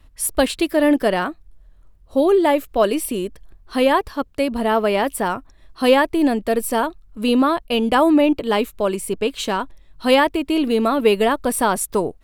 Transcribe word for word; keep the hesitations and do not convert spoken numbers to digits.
स्पष्टीकरण करा, hole life पॉलिसीत हयात हप्ते भरावयाचा हयातीनंतरचा विमा एंडाउमेंट लाईफ पॉलिसीपेक्षा हयातीतील विमा वेगळा कसा असतो.